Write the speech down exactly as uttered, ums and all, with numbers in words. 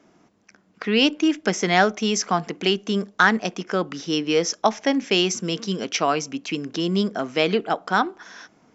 creative personalities contemplating unethical behaviours often face making a choice between gaining a valued outcome